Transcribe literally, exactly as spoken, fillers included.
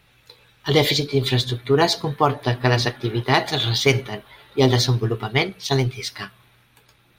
El dèficit d'infraestructures comporta que les activitats es ressenten i el desenvolupament s'alentisca.